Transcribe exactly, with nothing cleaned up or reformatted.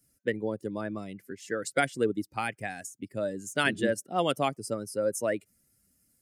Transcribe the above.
been going through my mind for sure, especially with these podcasts, because it's not mm-hmm. just, oh, I want to talk to so-and-so. It's like,